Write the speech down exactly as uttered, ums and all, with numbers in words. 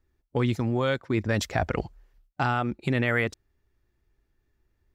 or you can work with venture capital um, in an area